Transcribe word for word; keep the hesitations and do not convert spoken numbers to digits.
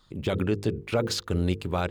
جھگڑٕ تہٕ ڈرگس کٕننٕکۍ